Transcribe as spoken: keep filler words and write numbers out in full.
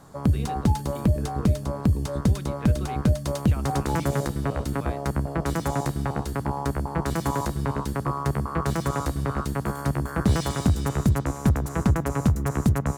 України на цій території, на Близькому Сході, території, яка часто називається.